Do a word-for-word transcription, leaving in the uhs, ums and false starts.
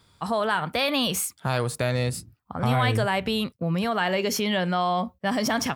后浪 Dennis。 嗨，我是 Dennis。另外一个来宾我们又来了一个新人咯，然后很想抢